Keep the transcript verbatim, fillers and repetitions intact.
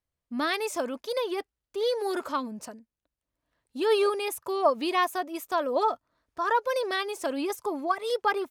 मानिसहरू किन यति मूर्ख हुन्छन्? यो युनेस्को विरासत स्थल हो तर पनि मानिसहरू यसको वरिपरि